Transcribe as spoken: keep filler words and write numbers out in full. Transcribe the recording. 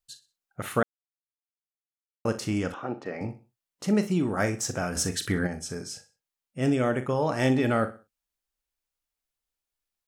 a frailty of hunting, Timothy writes about his experiences. In the article and in our